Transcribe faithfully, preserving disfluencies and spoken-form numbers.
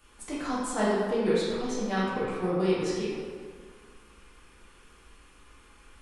Stick outside the fingers crossing outward for a wave escape.